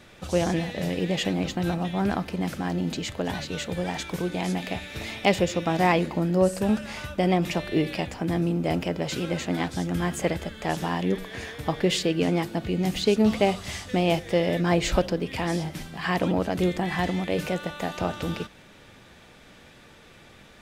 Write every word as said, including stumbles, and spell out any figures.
Olyan édesanyja és nagymama van, akinek már nincs iskolás és óvodáskorú gyermeke. Elsősorban rájuk gondoltunk, de nem csak őket, hanem minden kedves édesanyát, nagymamát szeretettel várjuk a községi anyák napi ünnepségünkre, melyet május hatodikán három óra, délután három órai kezdettel tartunk itt.